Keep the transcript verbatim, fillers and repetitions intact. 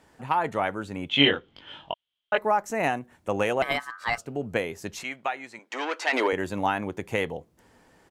high drivers in each ear. Like Roxanne, the Layla has an adjustable bass achieved by using dual attenuators in line with the cable.